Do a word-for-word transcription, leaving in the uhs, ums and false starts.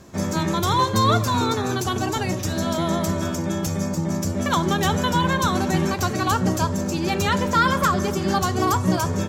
Mamma mia, mamma mia, pensa cosa che l'ho questa figlia mia che sta alla salvia, si la voglio la